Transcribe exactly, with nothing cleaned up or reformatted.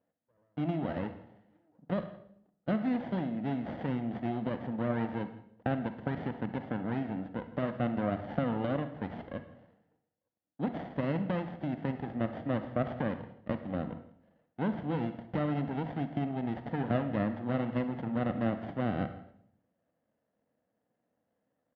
Anyway, but obviously these teams deal got some worries of under pressure for different reasons, but both under a whole lot of pressure. Which fan base do you think is much most frustrated at the moment? This week, going into this weekend when there's two home games, one in Hamilton, one at Mount Smart,